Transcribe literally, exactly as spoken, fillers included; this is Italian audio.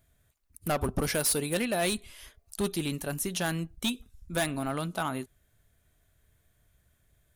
Dopo il processo di Galilei, tutti gli intransigenti vengono allontanati